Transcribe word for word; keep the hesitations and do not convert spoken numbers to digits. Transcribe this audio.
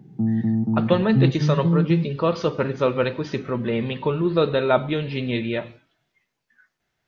Attualmente ci sono progetti in corso per risolvere questi problemi con l'uso della bioingegneria.